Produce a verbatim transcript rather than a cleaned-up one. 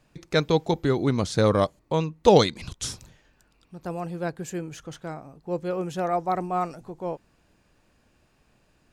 Pitkään tuo Kuopion uimaseura on toiminut? No, tämä on hyvä kysymys, koska Kuopion uimaseura on varmaan koko